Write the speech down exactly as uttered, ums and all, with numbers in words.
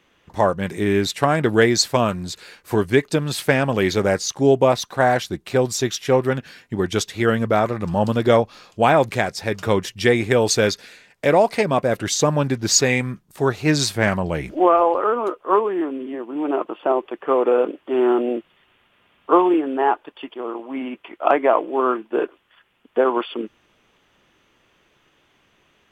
Department is trying to raise funds for victims' families of that school bus crash that killed six children. You were just hearing about it a moment ago. Wildcats head coach Jay Hill says it all came up after someone did the same for his family. Well, early, earlier in the year, we went out to South Dakota, and early in that particular week, I got word that there were some